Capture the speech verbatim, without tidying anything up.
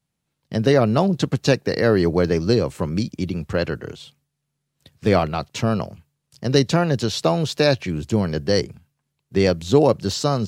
and they are known to protect the area where they live from meat-eating predators. They are nocturnal, and they turn into stone statues during the day. They absorb the sun's